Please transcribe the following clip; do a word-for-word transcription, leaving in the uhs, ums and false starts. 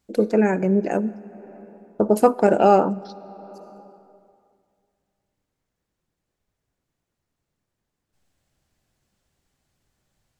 وطلع جميل قوي. فبفكر اه.